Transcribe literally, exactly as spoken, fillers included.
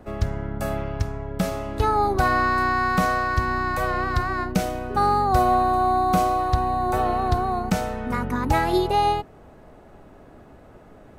今日はもう泣かないで。